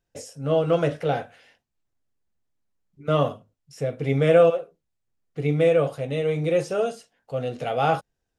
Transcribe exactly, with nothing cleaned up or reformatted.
no, no mezclar. No, o sea, primero, primero genero ingresos con el trabajo